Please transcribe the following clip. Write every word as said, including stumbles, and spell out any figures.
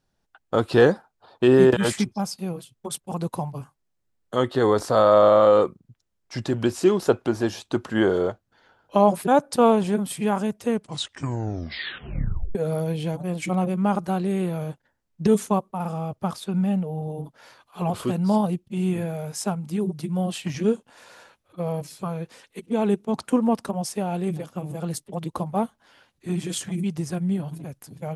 Ok. Et Et puis, je euh, suis tu... passé au, au sport de combat. Ok, ouais, ça... Tu t'es blessé ou ça te plaisait juste plus euh, En fait, euh, je me suis arrêté parce que euh, j'avais, j'en avais marre d'aller euh, deux fois par, par semaine au, à au foot? l'entraînement et puis euh, samedi ou dimanche, jeu. Euh, enfin, et puis à l'époque, tout le monde commençait à aller vers, vers les sports du combat et je suivis des amis en fait vers